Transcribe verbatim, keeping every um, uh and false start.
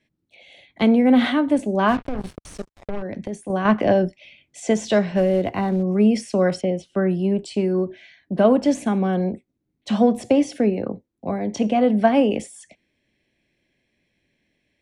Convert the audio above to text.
And you're going to have this lack of support, this lack of sisterhood and resources for you to go to someone to hold space for you or to get advice.